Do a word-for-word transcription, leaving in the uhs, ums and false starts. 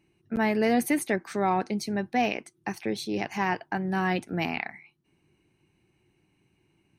My little sister crawled into my bed after she had had a nightmare.